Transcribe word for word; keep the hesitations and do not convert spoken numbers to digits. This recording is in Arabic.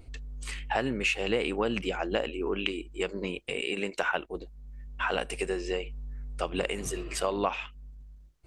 هل مش هلاقي والدي علق لي يقول لي يا ابني ايه اللي انت حلقه ده؟ حلقت كده ازاي؟ طب لا انزل صلح.